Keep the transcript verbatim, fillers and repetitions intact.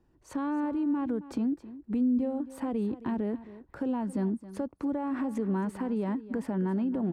साहारिमारुथिं विन्ध्य सारि आरो खोलाजों सतपुरा हाजोमा सारिया गोसारनानै दं।